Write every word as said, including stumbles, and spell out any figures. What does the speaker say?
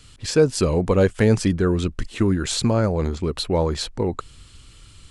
He said so, but I fancied there was a peculiar smile on his lips while he spoke.